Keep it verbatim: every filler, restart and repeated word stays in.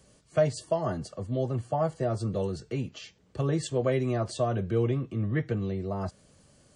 faced fines of more than five thousand dollars each. Police were waiting outside a building in Ripponlea last